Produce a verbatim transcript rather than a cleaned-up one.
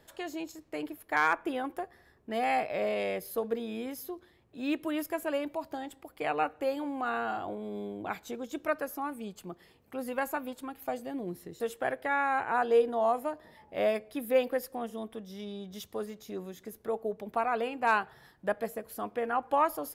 Acho que a gente tem que ficar atenta, né, é, sobre isso, e por isso que essa lei é importante, porque ela tem uma, um artigo de proteção à vítima, inclusive essa vítima que faz denúncias. Eu espero que a, a lei nova, é, que vem com esse conjunto de dispositivos que se preocupam para além da, da persecução penal, possa